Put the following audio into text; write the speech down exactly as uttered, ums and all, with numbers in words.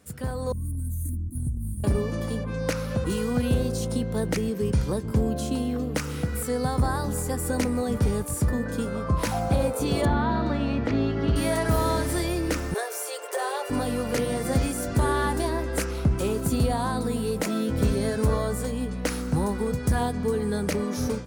Скололася руки, и у речки подывой плакучею целовался со мной ты от скуки. Эти алые дикие розы навсегда в мою врезались в память. Эти алые дикие розы могут так больно душу